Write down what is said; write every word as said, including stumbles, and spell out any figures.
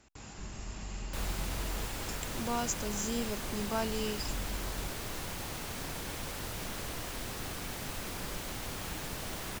баста зиверт не болей